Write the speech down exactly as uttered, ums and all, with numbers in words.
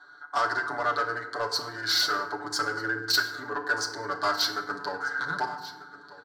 a kde Komora daňových poradců již, pokud se nemýlím, třetím rokem spolu natáčíme tento, natáčíme tento